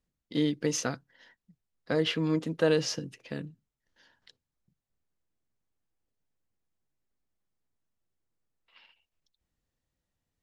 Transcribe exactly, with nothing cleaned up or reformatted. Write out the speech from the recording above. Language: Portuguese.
e pensar. Eu acho muito interessante, cara.